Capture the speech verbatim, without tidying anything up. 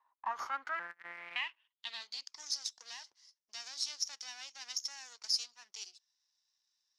El centre en el dit curs escolar de dos llocs de treball de mestre d'educació infantil.